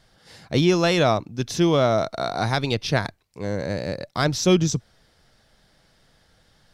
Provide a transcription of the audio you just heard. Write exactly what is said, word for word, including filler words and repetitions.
A year later, the two are, are having a chat. Uh, I'm so disappointed.